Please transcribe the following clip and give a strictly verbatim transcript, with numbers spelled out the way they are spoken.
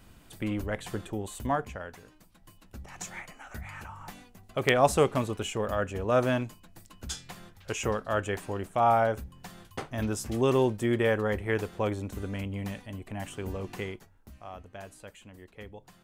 be Rexford Tools Smart Charger. That's right, another add-on. Okay, also it comes with a short R J eleven, a short R J forty-five, and this little doodad right here that plugs into the main unit, and you can actually locate uh, the bad section of your cable.